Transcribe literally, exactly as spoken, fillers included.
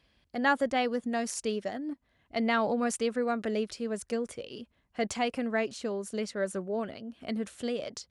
Another day with no Stephen, and now almost everyone believed he was guilty, had taken Rachel's letter as a warning and had fled.